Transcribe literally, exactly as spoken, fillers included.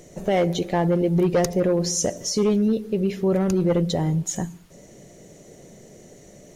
strategica delle Brigate Rosse si riunì e vi furono divergenze.